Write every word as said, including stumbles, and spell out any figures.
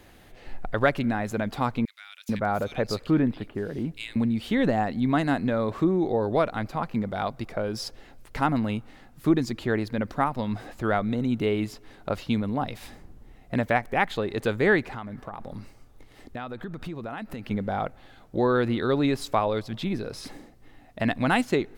I recognize that I'm talking about a type of food insecurity. When you hear that, you might not know who or what I'm talking about, because commonly food insecurity has been a problem throughout many days of human life. And in fact, actually, it's a very common problem. Now, the group of people that I'm thinking about were the earliest followers of Jesus. And when I say